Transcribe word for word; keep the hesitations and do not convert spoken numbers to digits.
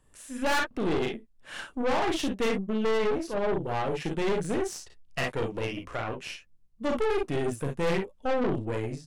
Exactly. Why should they blaze, or why should they exist? Echoed Lady Crouch. The point is that they always